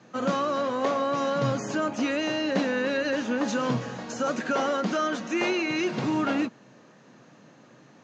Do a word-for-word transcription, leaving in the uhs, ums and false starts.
Sa t'jesh veçan, sa t'ka dash dikur